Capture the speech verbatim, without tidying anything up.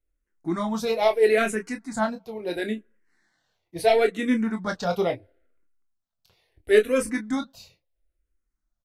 Kunoo Museedhaaf Eeliyaas achitti isaanitti mul'atanii isaa wajjin inni dubbachaa turan. Phexros gidduutti